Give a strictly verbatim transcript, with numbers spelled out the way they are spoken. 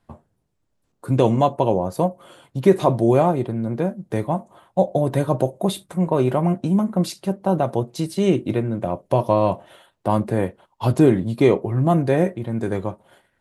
근데 엄마 아빠가 와서 이게 다 뭐야? 이랬는데 내가 어, 어, 내가 먹고 싶은 거 이러만, 이만큼 시켰다. 나 멋지지? 이랬는데 아빠가 나한테 아들 이게 얼만데? 이랬는데 내가